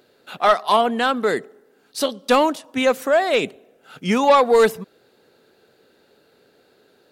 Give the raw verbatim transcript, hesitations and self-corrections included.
are all numbered. So don't be afraid. You are worth